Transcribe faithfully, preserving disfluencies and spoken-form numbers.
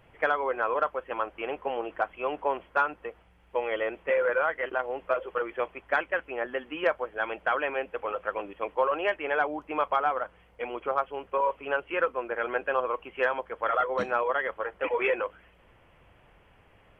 es que la gobernadora pues se mantiene en comunicación constante con el ente, ¿verdad?, que es la Junta de Supervisión Fiscal, que al final del día, pues lamentablemente por nuestra condición colonial, tiene la última palabra en muchos asuntos financieros donde realmente nosotros quisiéramos que fuera la gobernadora, que fuera este gobierno.